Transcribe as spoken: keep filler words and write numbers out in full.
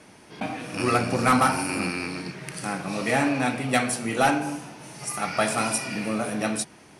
bulan purnama. Hmm. Nah kemudian nanti jam sembilan sampai jam